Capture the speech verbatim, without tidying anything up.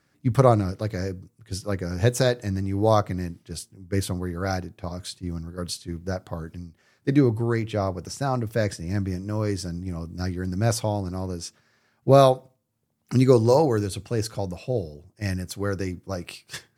you put on a like a because like a headset, and then you walk, and it just based on where you're at, it talks to you in regards to that part. And they do a great job with the sound effects, the ambient noise, and you know now you're in the mess hall and all this. Well, when you go lower, there's a place called the Hole, and it's where they like